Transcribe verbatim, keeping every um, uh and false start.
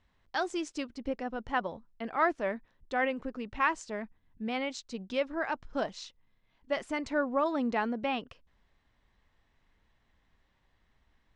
Elsie stooped to pick up a pebble, and Arthur, darting quickly past her, managed to give her a push that sent her rolling down the bank.